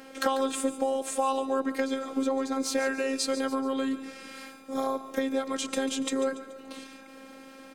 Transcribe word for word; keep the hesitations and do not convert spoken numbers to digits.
college football follower because it was always on Saturdays, so I never really uh, paid that much attention to it.